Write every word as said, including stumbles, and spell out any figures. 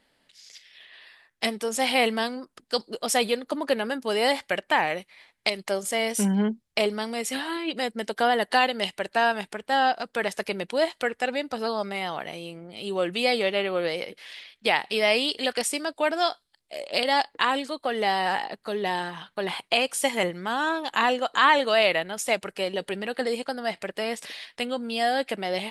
Entonces el man, co- o sea, yo como que no me podía despertar. Entonces Ujú. el man me decía, ay, me, me tocaba la cara y me despertaba, me despertaba, pero hasta que me pude despertar bien pasó como media hora y, y volvía a llorar y volvía. Ya, y de ahí lo que sí me acuerdo eh, era algo con la, con la, con las exes del man, algo, algo era, no sé, porque lo primero que le dije cuando me desperté es, tengo miedo de que me dejes